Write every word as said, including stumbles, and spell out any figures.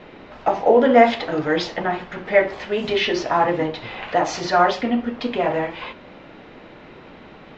of all the leftovers, and I've prepared three dishes out of it that Cesar's going to put together.